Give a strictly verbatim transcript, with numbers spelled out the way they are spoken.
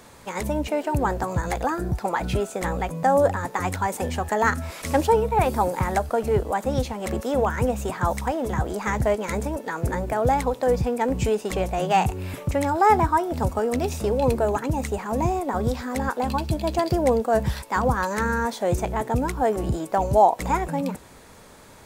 眼睛最終運動能力啦，同埋注視能力都啊大概成熟噶啦。咁所以咧，你同誒六個月或者以上嘅 B B 玩嘅時候，可以留意下佢眼睛能唔能夠咧好對稱咁注視住你嘅。仲有咧，你可以同佢用啲小玩具玩嘅時候咧，留意下啦，你可以咧將啲玩具打橫啊、垂直啊咁樣去移動喎，睇下佢眼。